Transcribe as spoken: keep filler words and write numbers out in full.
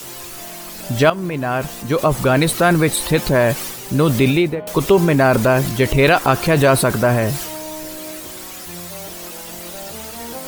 ਜਮ ਮੀਨਾਰ ਜੋ ਅਫਗਾਨਿਸਤਾਨ ਵਿੱਚ ਸਥਿਤ ਹੈ ਨੂੰ ਦਿੱਲੀ ਦੇ ਕੁਤੁਬ ਮੀਨਾਰ ਦਾ ਜਠੇਰਾ ਆਖਿਆ ਜਾ ਸਕਦਾ ਹੈ।